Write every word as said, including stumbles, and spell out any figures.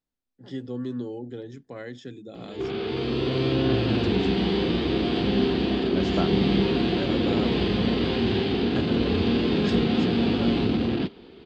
que dominou grande parte ali da Ásia, né? Entendi. Mas tá. Era bravo.